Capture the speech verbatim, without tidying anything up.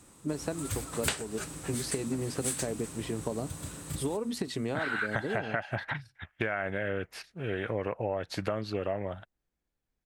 Mesela de çok garip olur. Çünkü sevdiğim insanı kaybetmişim falan. Zor bir seçim ya harbiden, değil mi? Yani evet, e, o, o açıdan zor ama